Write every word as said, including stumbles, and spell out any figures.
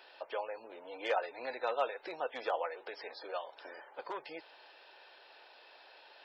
ပြောင်းလဲမှုတွေမြင်ခဲ့ရတယ်နိုင်ငံတကာကလည်းအသိအမှတ်ပြုကြပါတယ်သိစိန်ဆွေးအောင်အခုဒီ